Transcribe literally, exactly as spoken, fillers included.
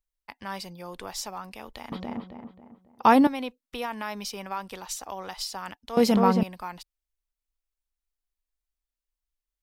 naisen joutuessa vankeuteen. Aino meni pian naimisiin vankilassa ollessaan toisen vangin kanssa.